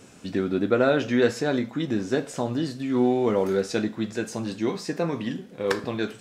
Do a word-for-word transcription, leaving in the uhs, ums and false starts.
Vidéo de déballage du Acer Liquid Z cent dix Duo. Alors le Acer Liquid Z cent dix Duo, c'est un mobile, euh, autant le dire tout de suite.